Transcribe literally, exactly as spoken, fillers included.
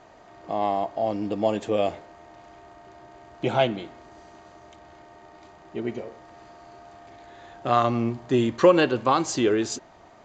uh, on the monitor behind me. Here we go. Um, the ProNet Advanced series